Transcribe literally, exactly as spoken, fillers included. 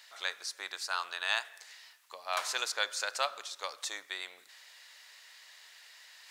Calculate the speed of sound in air. We've got our oscilloscope set up, which has got a two beam